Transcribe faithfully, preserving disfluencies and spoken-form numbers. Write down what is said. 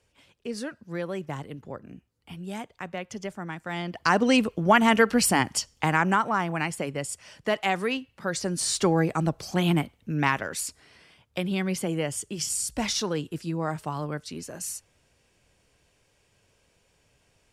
Is it really that important? And yet, I beg to differ, my friend. I believe one hundred percent, and I'm not lying when I say this, that every person's story on the planet matters. And hear me say this, especially if you are a follower of Jesus.